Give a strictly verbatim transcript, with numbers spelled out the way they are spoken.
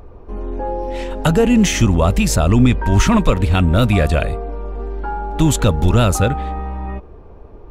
अगर इन शुरुआती सालों में पोषण पर ध्यान न दिया जाए तो उसका बुरा असर